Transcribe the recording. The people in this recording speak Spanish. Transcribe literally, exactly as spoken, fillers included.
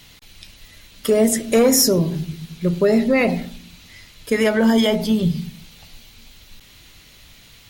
¿ Qué es eso? ¿Lo puedes ver? ¿Qué diablos hay allí?